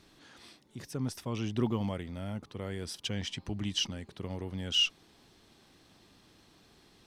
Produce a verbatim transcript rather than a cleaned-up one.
I chcemy stworzyć drugą marinę, która jest w części publicznej, którą również